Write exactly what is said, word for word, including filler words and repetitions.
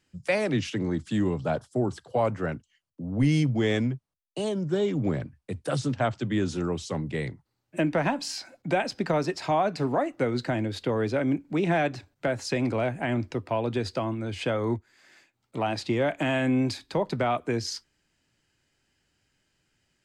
vanishingly few of that fourth quadrant, we win and they win. It doesn't have to be a zero-sum game. And perhaps that's because it's hard to write those kind of stories. I mean, we had Beth Singler, anthropologist, on the show last year and talked about this